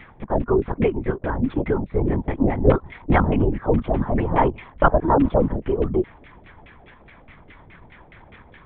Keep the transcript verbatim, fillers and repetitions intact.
Căn cứ xác định dự toán chi thường xuyên ngân sách nhà nước năm hai nghìn không trăm hai mươi hai và các năm trong thời kỳ ổn định.